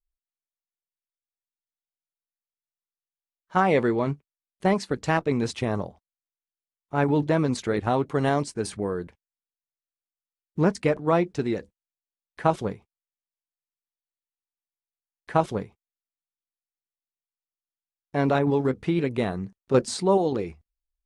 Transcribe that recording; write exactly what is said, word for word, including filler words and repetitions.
Hi everyone. Thanks for tapping this channel. I will demonstrate how to pronounce this word. Let's get right to the it. Cuffly. Cuffly. And I will repeat again, but slowly.